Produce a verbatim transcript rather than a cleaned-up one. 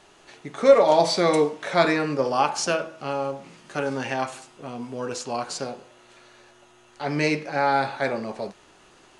You could also cut in the lock set, uh, cut in the half um, mortise lock set. I made, uh, I don't know if I'll